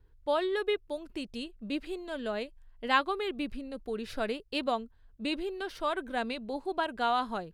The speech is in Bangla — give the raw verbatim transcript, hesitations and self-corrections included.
পল্লবী পংক্তিটি বিভিন্ন লয়ে, রাগমের বিভিন্ন পরিসরে এবং বিভিন্ন স্বরগ্রামে বহুবার গাওয়া হয়।